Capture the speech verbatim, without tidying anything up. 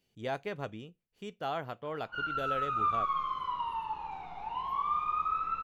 ইয়াকে ভাবি সি তাৰ হাতৰ লাখুটিডালেৰে বুঢ়াক